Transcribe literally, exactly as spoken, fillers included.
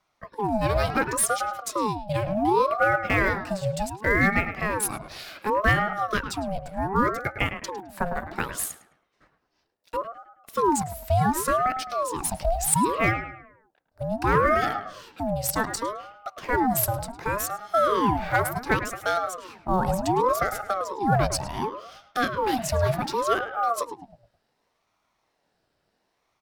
Now I have decision fatigue. You don't need to prepare because you just earn it passive. And then you get to reap the rewards granted from that place. And things feel so much easier, so can you see here? When you go here, and when you start to become the sort of person who has the types of things, or is doing the sorts of things that you want to do, it makes your life much easier. It makes it